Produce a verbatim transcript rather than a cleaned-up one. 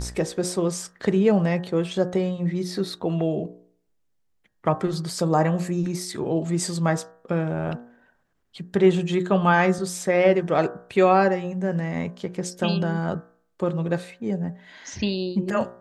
que as pessoas criam, né? Que hoje já tem vícios como próprios do celular é um vício, ou vícios mais ah, que prejudicam mais o cérebro, ah, pior ainda, né? Que é a questão Sim, da pornografia, né? sim. Então,